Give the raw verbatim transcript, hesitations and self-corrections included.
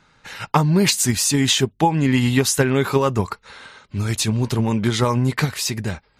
а мышцы все еще помнили ее стальной холодок. Но этим утром он бежал не как всегда.